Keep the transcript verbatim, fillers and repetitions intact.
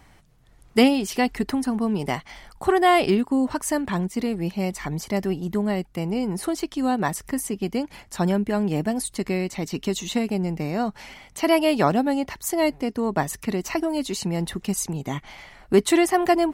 네, 이 시각 교통정보입니다. 코로나십구 확산 방지를 위해 잠시라도 이동할 때는 손 씻기와 마스크 쓰기 등 전염병 예방 수칙을 잘 지켜주셔야겠는데요. 차량에 여러 명이 탑승할 때도 마스크를 착용해 주시면 좋겠습니다. 외출을 삼가는